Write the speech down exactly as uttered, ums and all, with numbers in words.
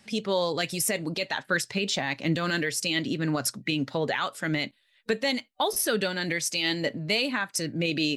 people, like you said, will get that first paycheck and don't understand even what's being pulled out from it, but then also don't understand that they have to maybe